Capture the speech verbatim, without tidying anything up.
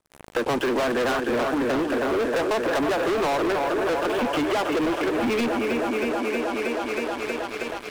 Per quanto riguarda i rati della pubblica amministrazione, sono state cambiate le norme per far sì che gli atti amministrativi